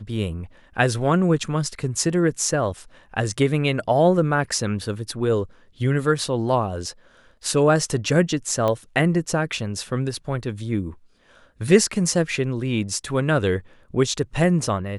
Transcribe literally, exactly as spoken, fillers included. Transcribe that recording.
being, as one which must consider itself as giving in all the maxims of its will universal laws, so as to judge itself and its actions from this point of view. This conception leads to another which depends on it,